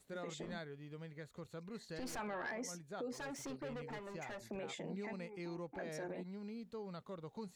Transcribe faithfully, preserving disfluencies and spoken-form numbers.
straordinario di domenica scorsa a Bruxelles ha formalizzato l'Unione Europea e Regno Unito un accordo